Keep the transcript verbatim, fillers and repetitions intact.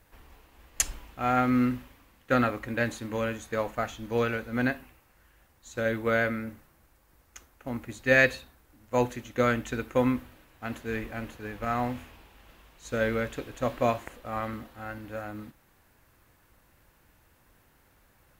Um, don't have a condensing boiler, just the old-fashioned boiler at the minute. So um, pump is dead, voltage going to the pump and to the and to the valve. So I uh, took the top off um, and um,